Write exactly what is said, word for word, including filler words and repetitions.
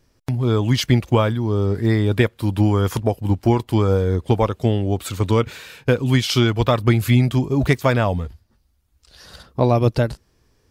Uh, Luís Pinto Coelho uh, é adepto do uh, Futebol Clube do Porto, uh, colabora com o Observador. Uh, Luís, boa tarde, bem-vindo. O que é que te vai na alma? Olá, boa tarde.